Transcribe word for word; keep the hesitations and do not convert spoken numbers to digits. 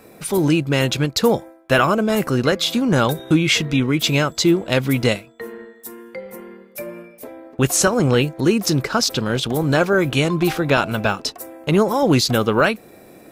Full lead management tool that automatically lets you know who you should be reaching out to every day. With Sellingly, leads and customers will never again be forgotten about, and you'll always know the right